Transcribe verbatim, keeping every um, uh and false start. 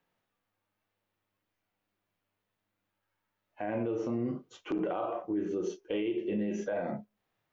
Henderson stood up with the spade in his hand.